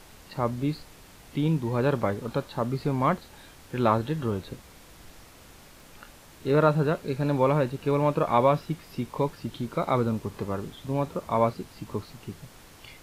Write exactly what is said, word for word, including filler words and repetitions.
ছাব্বিশ তিন দু হাজার বাইশ অর্থাৎ ছাব্বিশে মার্চ এর লাস্ট ডেট রয়েছে। এবার আসা যাক, এখানে বলা হয়েছে কেবলমাত্র আবাসিক শিক্ষক শিক্ষিকা আবেদন করতে পারবে, শুধুমাত্র আবাসিক শিক্ষক শিক্ষিকা।